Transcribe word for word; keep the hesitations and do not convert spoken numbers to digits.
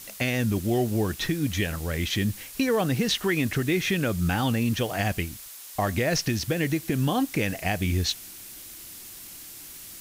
and the World War Two generation here on the history and tradition of Mount Angel Abbey. Our guest is Benedictine monk and Abbey historian